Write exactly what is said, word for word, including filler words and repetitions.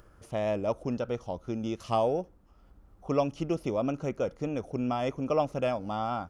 แฟนแล้วคุณจะไปขอคืนดีเขาคุณลองคิดดูสิว่ามันเคยเกิดขึ้นกับคุณไหมคุณก็ลองแสดงออกมา